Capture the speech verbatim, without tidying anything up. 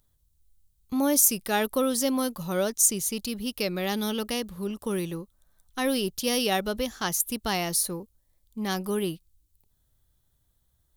মই স্বীকাৰ কৰোঁ যে মই ঘৰত চিচিটিভি কেমেৰা নলগাই ভুল কৰিলোঁ আৰু এতিয়া ইয়াৰ বাবে শাস্তি পাই আছোঁ। নাগৰিক